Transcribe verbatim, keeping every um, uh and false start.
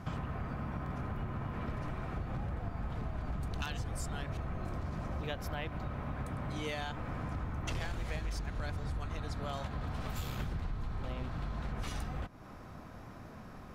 I just got sniped. You got sniped? Yeah. Apparently Vandy sniper rifles one hit as well. Lame.